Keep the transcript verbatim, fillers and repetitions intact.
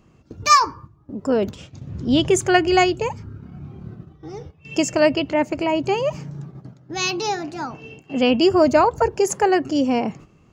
Good. ये किस colour की लाइट है? हुँ? किस कलर की ट्रैफिक लाइट है ये? रेडी हो जाओ। रेडी हो जाओ, पर किस कलर की है?